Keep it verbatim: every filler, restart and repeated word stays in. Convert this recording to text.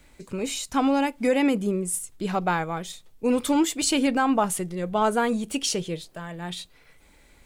çıkmış. Tam olarak göremediğimiz bir haber var. Unutulmuş bir şehirden bahsediliyor. Bazen yitik şehir derler.